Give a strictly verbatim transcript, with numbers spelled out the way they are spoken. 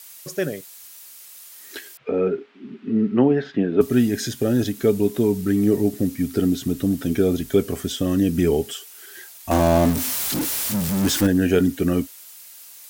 stejný. Uh, no jasně, za první, jak jsi správně říkal, bylo to Bring Your Own Computer, my jsme tomu tenkrát říkali profesionálně B I O C a my jsme neměli žádný turnaj